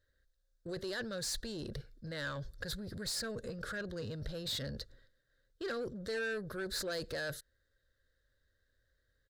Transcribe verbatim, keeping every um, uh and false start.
with the utmost speed now, because we were so incredibly impatient. You know, there are groups like uh,